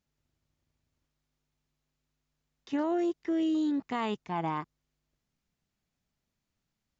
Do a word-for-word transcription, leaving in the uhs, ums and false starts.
教育委員会から